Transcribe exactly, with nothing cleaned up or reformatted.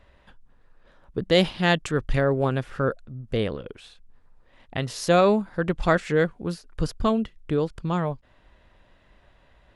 but they had to repair one of her balers, and so her departure was postponed till tomorrow.